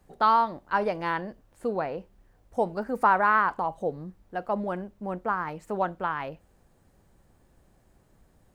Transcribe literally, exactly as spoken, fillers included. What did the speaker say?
ต้องเอาอย่างนั้นสวยผมก็คือฟาร่าต่อผมแล้วก็ม้วนม้วนปลายสวอนปลาย